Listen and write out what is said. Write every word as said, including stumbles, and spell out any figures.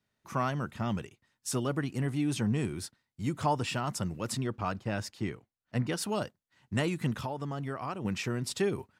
Crime or comedy, celebrity interviews or news, you call the shots on what's in your podcast queue. And guess what? Now you can call them on your auto insurance too